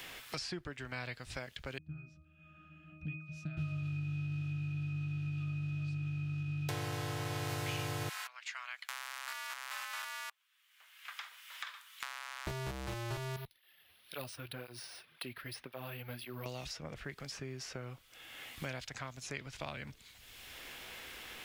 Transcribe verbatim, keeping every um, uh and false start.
a super dramatic effect, but it does make the sound electronic. It also does decrease the volume as you roll off some of the frequencies, so you might have to compensate with volume.